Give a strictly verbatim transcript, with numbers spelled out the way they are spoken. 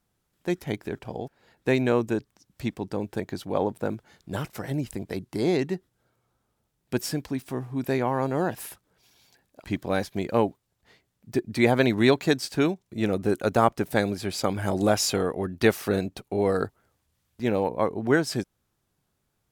they take their toll. They know that people don't think as well of them, not for anything they did, but simply for who they are on earth. People ask me, oh, d- do you have any real kids too? You know, that adoptive families are somehow lesser or different or, you know, or, where's his...